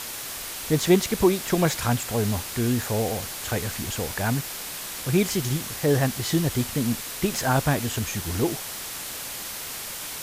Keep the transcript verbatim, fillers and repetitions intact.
Den svenske poet Thomas Tranströmer døde i foråret, treogfirs år gammel, og hele sit liv havde han ved siden af digtningen dels arbejdet som psykolog,